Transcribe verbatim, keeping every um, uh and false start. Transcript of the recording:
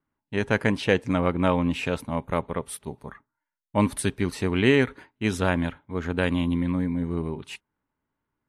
И это окончательно вогнало несчастного прапора в ступор. Он вцепился в леер и замер в ожидании неминуемой выволочки.